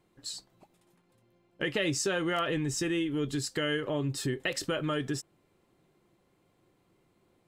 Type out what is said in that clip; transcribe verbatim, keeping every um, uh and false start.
Okay, so we are in the city. We'll just go on to expert mode this